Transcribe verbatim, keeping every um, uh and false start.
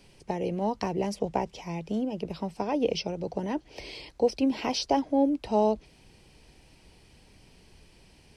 برای ما قبلا صحبت کردیم. اگه بخوام فقط یه اشاره بکنم، گفتیم هشت دهم تا